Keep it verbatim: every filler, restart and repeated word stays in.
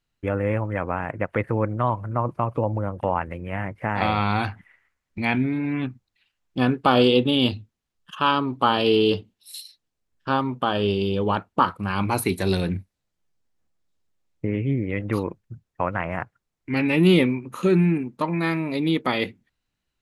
เดียวเลยผมอยากว่าอยากไปโซนนอกนอกนอกตัวเมืองก่อนอย่างเงี้ยใช่อ่างั้นงั้นไปไอ้นี่ข้ามไปข้ามไปวัดปากน้ำภาษีเจริญพี่พี่มันอยู่แถวไหนอ่ะมันไอ้นี่ขึ้นต้องนั่งไอ้นี่ไป